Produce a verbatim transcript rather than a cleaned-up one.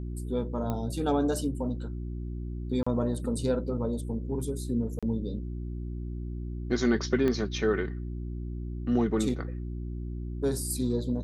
Estuve para, sí, una banda sinfónica. Tuvimos varios conciertos, varios concursos y nos fue muy bien. Es una experiencia chévere, muy Sí, bonita. pues sí, es una